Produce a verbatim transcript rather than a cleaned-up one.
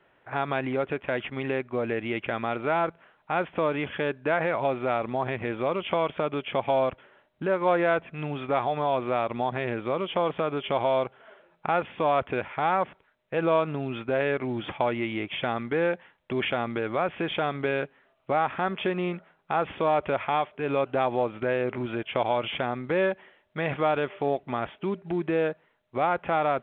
عملیات تکمیل گالری کمرزرد از تاریخ ده آذر ماه هزار و چهارصد و چهار لغایت نوزدهم آذر ماه هزار و چهارصد و چهار از ساعت هفت الی نوزده روزهای یک شنبه، دوشنبه و سه شنبه و همچنین از ساعت هفت الی دوازده روز چهارشنبه محور فوق مسدود بوده و تردد